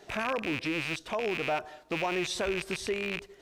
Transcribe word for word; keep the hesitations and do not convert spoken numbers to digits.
parable Jesus told about the one who sows the seed